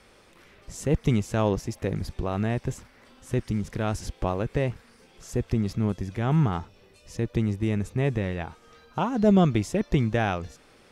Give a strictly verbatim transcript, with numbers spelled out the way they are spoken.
Septiņas Saules sistēmas planētas, septiņas krāsas paletē, septiņas notis gammā, septiņas dienas nedēļā. Ādamam bija septiņi dēli.